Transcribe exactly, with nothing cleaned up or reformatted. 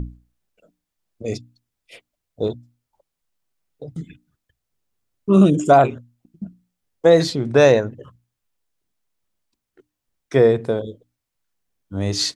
ماشي. سهل. ماشي بداية. اوكي تمام. ماشي.